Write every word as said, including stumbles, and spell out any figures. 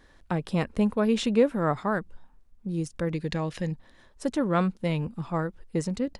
"I can't think why he should give her a harp," mused Bertie Godolphin. "Such a rum thing, a harp, isn't it?